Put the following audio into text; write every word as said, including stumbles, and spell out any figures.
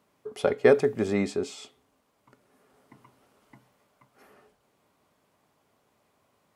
psychiatric diseases.